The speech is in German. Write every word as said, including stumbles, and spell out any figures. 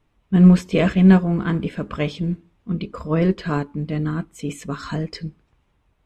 Man muss die Erinnerung an die Verbrechen und die Gräueltaten der Nazis wachhalten.